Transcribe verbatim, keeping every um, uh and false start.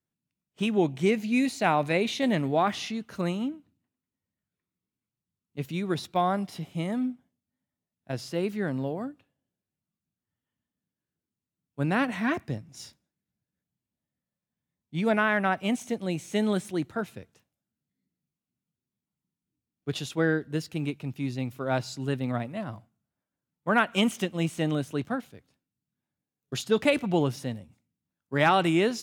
He will give you salvation and wash you clean if you respond to Him as Savior and Lord. When that happens, you and I are not instantly sinlessly perfect, which is where this can get confusing for us living right now. We're not instantly sinlessly perfect. We're still capable of sinning. Reality is,